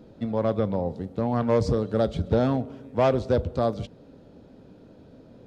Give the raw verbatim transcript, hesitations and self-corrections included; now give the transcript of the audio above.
em Morada Nova. Então, a nossa gratidão, vários deputados